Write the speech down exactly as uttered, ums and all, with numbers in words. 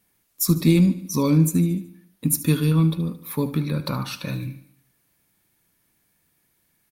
Zudem sollen sie inspirierende Vorbilder darstellen.